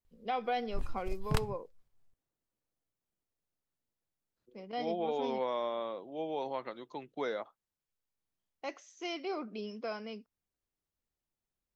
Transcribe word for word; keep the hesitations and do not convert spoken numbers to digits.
要不然你就考虑 Volvo。对，但你不是说 Volvo 啊，Volvo 的话感觉更贵啊。X C 六零的那个